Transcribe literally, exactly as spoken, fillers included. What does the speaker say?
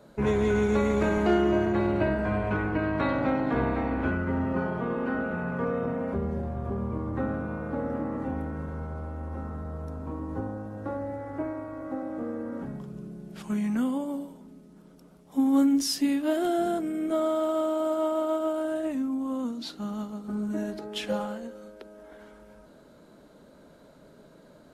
For you know, once even I was a little child.